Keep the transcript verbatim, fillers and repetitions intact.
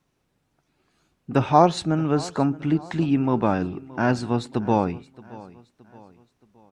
The horseman was completely immobile, as was the boy.